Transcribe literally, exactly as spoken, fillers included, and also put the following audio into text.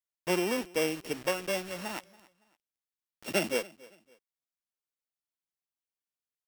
Little loose thing can burn down your house.